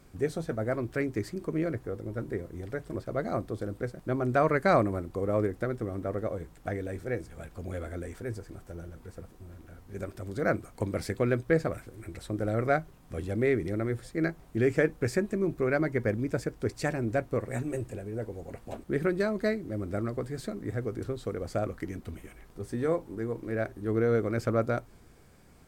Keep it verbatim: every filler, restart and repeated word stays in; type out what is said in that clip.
De eso se pagaron treinta y cinco millones, creo que tengo entendido, y el resto no se ha pagado. Entonces la empresa me han mandado recado, no me han cobrado directamente, me han mandado recado, oye, paguen la diferencia. ¿Cómo voy a pagar la diferencia si no está la, la empresa, la, la, la no está funcionando? Conversé con la empresa, en razón de la verdad, los llamé, vinieron a mi oficina y le dije, a ver, presénteme un programa que permita cierto echar a andar, pero realmente la verdad como corresponde. Me dijeron, ya, ok, me mandaron una cotización y esa cotización sobrepasaba los quinientos millones. Entonces yo digo, mira, yo creo que con esa plata